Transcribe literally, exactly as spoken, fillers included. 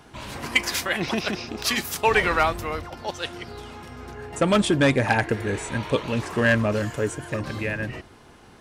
Thanks, Grandma. She's floating around throwing balls at you. Someone should make a hack of this and put Link's grandmother in place of Phantom Ganon.